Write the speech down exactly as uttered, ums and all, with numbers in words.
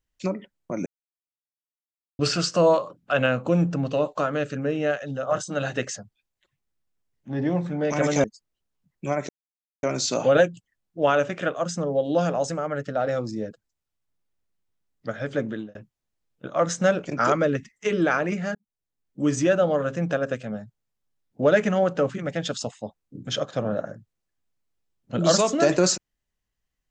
ارسنال ولا؟ بص يا اسطى، انا كنت متوقع مية في المية ان ارسنال هتكسب، مليون في المية وانا كمان كمان هتكسب. وانا كمان الصراحه. ولكن وعلى فكره الارسنال والله العظيم عملت اللي عليها وزياده، بحلف لك بالله. الارسنال انت عملت اللي عليها وزياده مرتين ثلاثه كمان، ولكن هو التوفيق ما كانش في صفها، مش اكتر ولا اقل. بالظبط، يعني الارسنال انت بس